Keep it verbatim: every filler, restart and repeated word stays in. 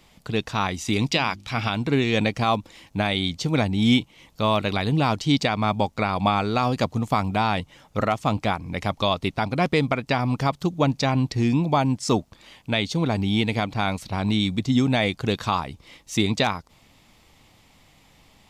เครือข่ายเสียงจากทหารเรือนะครับในช่วงเวลานี้ก็หลากหลายเรื่องราวที่จะมาบอกกล่าวมาเล่าให้กับคุณผู้ฟังได้รับฟังกันนะครับก็ติดตามกันได้เป็นประจำครับทุกวันจันทร์ถึงวันศุกร์ในช่วงเวลานี้นะครับทางสถานีวิทยุในเครือข่ายเสียงจาก